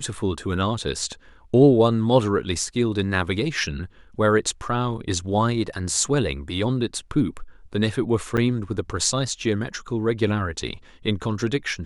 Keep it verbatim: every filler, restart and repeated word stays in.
beautiful to an artist, or one moderately skilled in navigation, where its prow is wide and swelling beyond its poop, than if it were framed with a precise geometrical regularity, in contradiction